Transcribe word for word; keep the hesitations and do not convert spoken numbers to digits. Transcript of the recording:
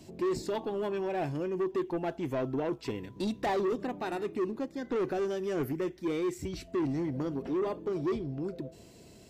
Porque só com uma memória RAM não vou ter como ativar o Dual Channel. E tá aí outra parada que eu nunca tinha trocado na minha vida, que é esse espelhinho. E mano, eu apanhei muito.